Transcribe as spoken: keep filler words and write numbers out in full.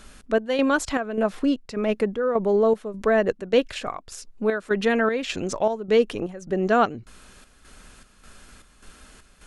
But they must have enough wheat to make a durable loaf of bread at the bake shops, where for generations all the baking has been done.